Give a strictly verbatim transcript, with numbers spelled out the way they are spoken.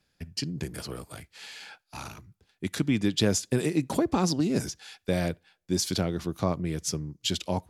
I didn't think that's what it looked like. Um, it could be that just, and it, it quite possibly is, that this photographer caught me at some just awkward